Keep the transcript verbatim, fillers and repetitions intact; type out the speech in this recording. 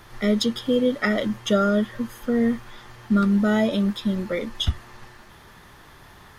Educated at Jodhpur, Mumbai and Cambridge.